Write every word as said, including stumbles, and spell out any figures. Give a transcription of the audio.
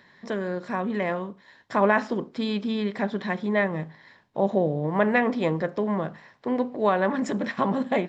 เจอคราวที่แล้ว คราวล่าสุดที่ ที่ครั้งสุดท้ายที่นั่งอะ โอ้โฮ มันนั่งเถียงกับตุ้มอะ ตุ้มก็กลัวแล้ว มันจะมาทำอะไร